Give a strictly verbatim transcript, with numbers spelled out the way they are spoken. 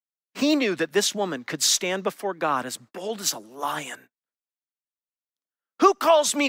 He knew that this woman could stand before God as bold as a lion. Who calls me